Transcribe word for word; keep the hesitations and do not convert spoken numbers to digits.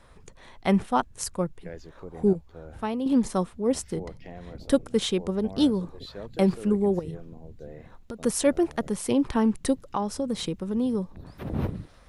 and fought the scorpion, who, finding himself worsted, took the shape of an eagle and flew away. But the serpent at the same time took also the shape of an eagle.